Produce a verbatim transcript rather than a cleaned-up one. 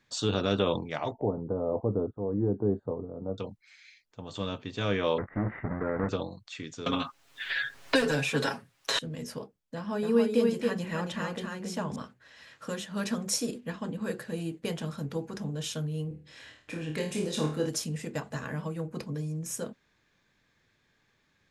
适合那种摇滚的，或者说乐队手的那种，怎么说呢，比较有激情的那种曲子嘛。对的，是的，是没错。然后因为电吉他你还要插一个音效嘛，合合成器，然后你会可以变成很多不同的声音，就是根据那首歌的情绪表达，然后用不同的音色。